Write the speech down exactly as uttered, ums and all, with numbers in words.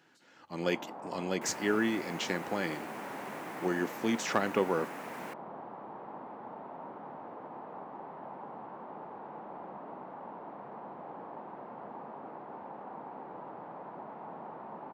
on Lake on Lakes Erie and Champlain, where your fleets triumphed over a